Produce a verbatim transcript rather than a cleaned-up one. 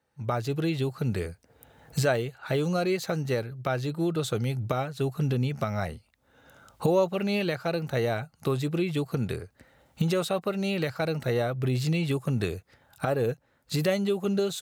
बाजिब्रै जौखोन्दो, जाय हायुंआरि सानजेर बाजिगु दशमिक बा जौखोन्दोनि बाङाइ। हौवाफोरनि लेखा-रोंथाया दजिब्रै जौखोन्दो, हिनजावसाफोरनि लेखा-रोंथाया ब्रैजिनै जौखोन्दो आरो जिदाइन जौखोन्दो